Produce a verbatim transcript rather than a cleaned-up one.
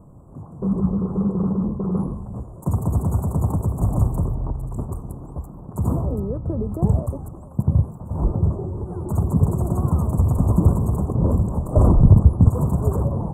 Hey, you're pretty good.